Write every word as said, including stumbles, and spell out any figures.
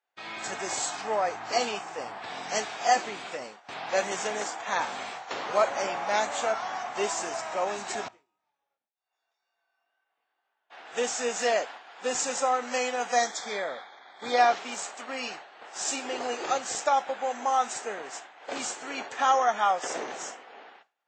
to destroy anything and everything that is in his path. What a matchup this is going to be. This is it. This is our main event here. We have these three seemingly unstoppable monsters. These three powerhouses.